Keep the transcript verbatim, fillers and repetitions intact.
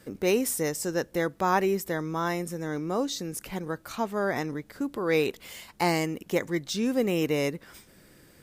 basis so that their bodies, their minds, and their emotions can recover and recuperate and get rejuvenated